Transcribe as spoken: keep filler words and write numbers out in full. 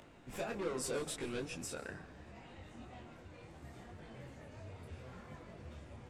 Fabulous Oaks Convention Center.